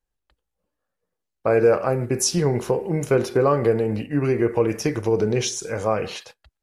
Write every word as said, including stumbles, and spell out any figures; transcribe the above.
Bei der Einbeziehung von Umweltbelangen in die übrige Politik wurde nichts erreicht.